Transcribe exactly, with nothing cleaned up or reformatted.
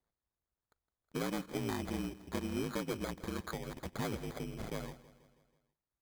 Let us imagine that a user would like to record a television show.